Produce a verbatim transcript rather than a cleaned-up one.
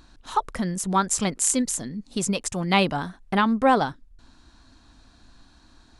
Hopkins once lent Simpson, his next-door neighbour, an umbrella.